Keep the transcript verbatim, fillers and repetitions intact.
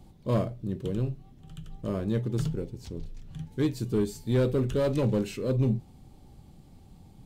А, не понял. А, некуда спрятаться. Вот. Видите, то есть я только одно большое, одну